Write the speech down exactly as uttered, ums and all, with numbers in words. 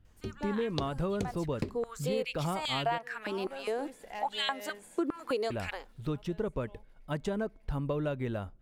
तिने माधवनसोबत ये कहा आगे जो चित्रपट अचानक थांबवला गेला.